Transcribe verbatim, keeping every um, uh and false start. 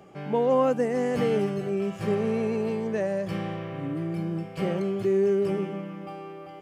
more than anything that you can do.